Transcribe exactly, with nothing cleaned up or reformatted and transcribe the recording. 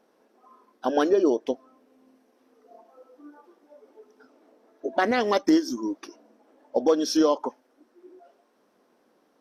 amanye ya ụtọ. Ụkpana nwata ezuru oke ọgọnyụsị ọkụ.